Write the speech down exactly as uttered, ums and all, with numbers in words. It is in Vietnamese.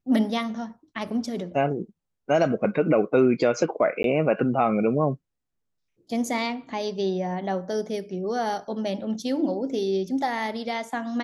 bình dân thôi, ai cũng chơi được. Đó, đó là một hình thức đầu tư cho sức khỏe và tinh thần đúng không? Chính xác, thay vì đầu tư theo kiểu ôm mền ôm chiếu ngủ thì chúng ta đi ra sân